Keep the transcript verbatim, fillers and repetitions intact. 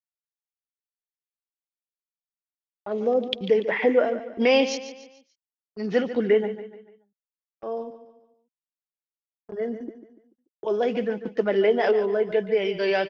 الله! ده يبقى حلو أوي، ماشي. ننزلوا كلنا. آه. وننزل والله جدًا، أنا كنت ملّانة أوي والله بجد يعني ضيّعتِ